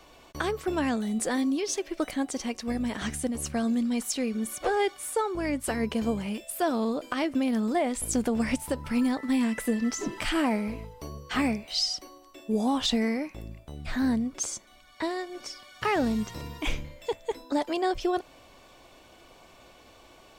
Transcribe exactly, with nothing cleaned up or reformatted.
I'm from Ireland, and usually people can't detect where my accent is from in my streams, but some words are a giveaway. So I've made a list of the words that bring out my accent. Car, harsh, water, can't, and Ireland. Let me know if you want